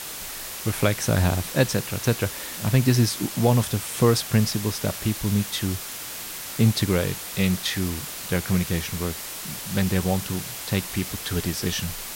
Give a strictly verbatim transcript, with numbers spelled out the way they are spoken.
reflex I have, et cetera, et cetera. I think this is one of the first principles that people need to integrate into their communication work when they want to take people to a decision.